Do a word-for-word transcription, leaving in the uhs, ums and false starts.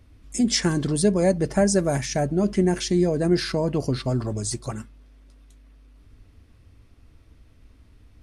این چند روزه باید به طرز وحشتناکی نقش یه آدم شاد و خوشحال رو بازی کنم.